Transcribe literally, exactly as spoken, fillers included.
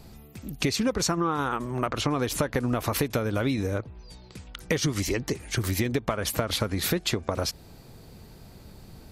que si una persona, una persona destaca en una faceta de la vida, es suficiente, suficiente para estar satisfecho, para